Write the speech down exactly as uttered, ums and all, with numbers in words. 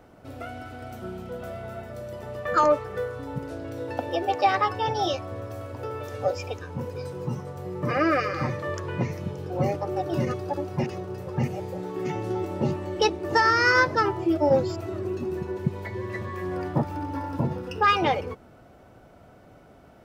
और ये बेचारा क्यों नहीं है? उसके हाँ कितना कंफ्यूज। फाइनल